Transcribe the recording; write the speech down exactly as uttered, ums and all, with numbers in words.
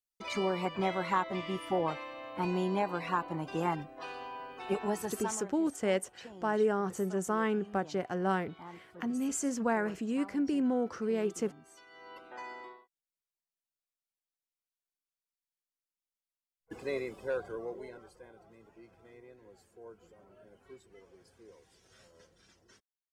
The tour had never happened before and may never happen again. It was to be supported by the art and design budget alone. And this is where, if you can be more creative, the Canadian character, what we understand it to mean to be Canadian, was forged on, in a crucible of these fields.